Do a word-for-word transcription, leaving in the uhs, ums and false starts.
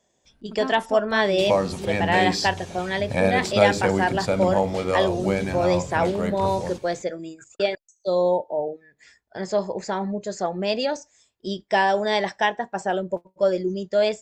Y que otra forma de preparar las cartas para una lectura era pasarlas por algún tipo de sahumo, que puede ser un incienso o un... Nosotros usamos muchos sahumerios y cada una de las cartas pasarle un poco del humito ese